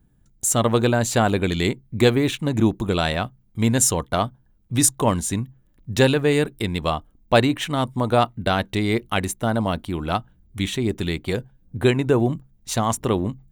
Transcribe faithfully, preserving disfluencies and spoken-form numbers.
സർവകലാശാലകളിലെ ഗവേഷണ ഗ്രൂപ്പുകളായ Minnesota, Wisconsin, Delaware എന്നിവ പരീക്ഷണാത്മക ഡാറ്റയെ അടിസ്ഥാനമാക്കിയുള്ള വിഷയത്തിലേക്ക് ഗണിതവും ശാസ്ത്രവും